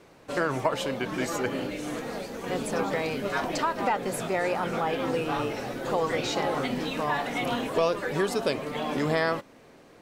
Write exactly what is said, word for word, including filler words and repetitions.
Here in Washington, D C That's so great. Talk about this very unlikely coalition of people. Well, here's the thing. You have